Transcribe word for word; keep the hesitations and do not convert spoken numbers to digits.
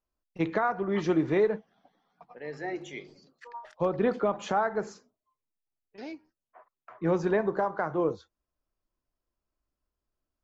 Ricardo Luiz de Oliveira. Presente. Rodrigo Campos Chagas. Sim. E Rosilene do Carmo Cardoso.